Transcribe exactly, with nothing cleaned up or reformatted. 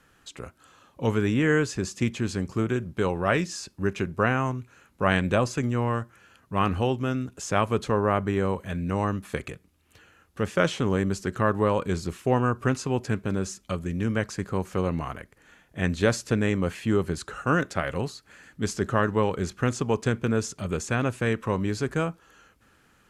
Over the years, his teachers included Bill Rice, Richard Brown, Brian Delsignor, Ron Holdman, Salvatore Rabbio, and Norm Fickett. Professionally, Mister Cardwell is the former principal timpanist of the New Mexico Philharmonic. And just to name a few of his current titles, Mister Cardwell is principal timpanist of the Santa Fe Pro Musica,